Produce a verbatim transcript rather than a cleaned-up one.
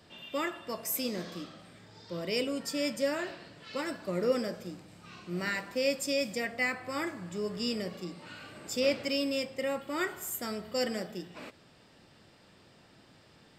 પણ પક્ષી નથી, ભરેલું છે જળ પણ ઘડો નથી, માથે છે જટા પણ જોગી નથી, છે ત્રિનેત્ર પણ શંકર નથી.